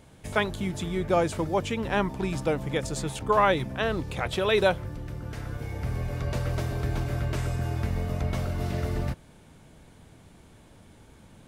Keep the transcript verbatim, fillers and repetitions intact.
Thank you to you guys for watching, and please don't forget to subscribe, and catch you later.